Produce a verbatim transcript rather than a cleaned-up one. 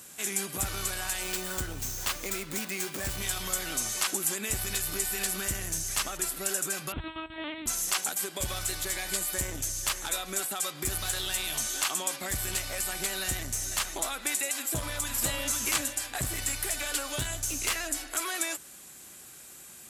Do you pop it, but I ain't heard him. M E B, do you pass me, I murder him. We finessing this bitch and this man. My bitch pull up and bust. I took both off the track, I can't stand. I got meals, top of bills by the lamb. I'm on person and ass, I can't land. Oh, I bitch, they just told me I was jam. Yeah, I said the crack got a little wacky. Yeah, I'm in this.